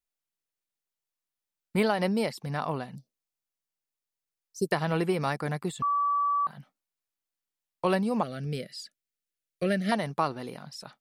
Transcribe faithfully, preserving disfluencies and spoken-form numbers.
Millainen mies minä olen? Sitä hän oli viime aikoina kysynyt. Olen Jumalan mies. Olen hänen palvelijansa.